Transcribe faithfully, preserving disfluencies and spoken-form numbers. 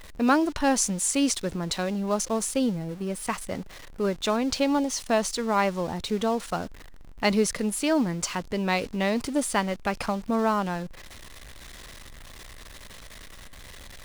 Among the persons seized with Montoni was Orsino, the assassin, who had joined him on his first arrival at Udolpho, and whose concealment had been made known to the Senate by Count Morano.